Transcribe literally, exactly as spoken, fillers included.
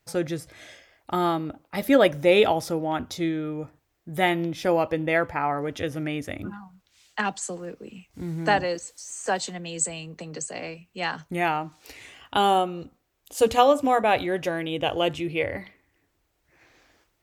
also just, um, I feel like they also want to then show up in their power, which is amazing. Wow. Absolutely. Mm-hmm. That is such an amazing thing to say. Yeah. Yeah. Um, so tell us more about your journey that led you here.